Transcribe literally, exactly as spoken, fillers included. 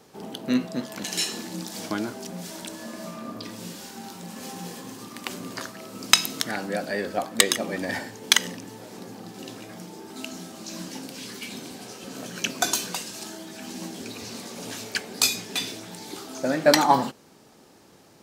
Mm, mm, mm. Buena. Ah, lihat ayo sok deh sampai ini. Teman-teman oh.